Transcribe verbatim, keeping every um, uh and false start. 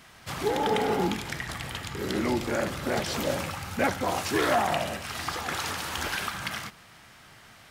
Ludzie straszne, jak to?